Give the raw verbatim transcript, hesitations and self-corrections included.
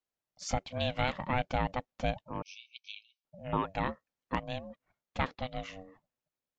Cet univers a été adapté en jeux vidéo, manga, anime, cartes de jeu.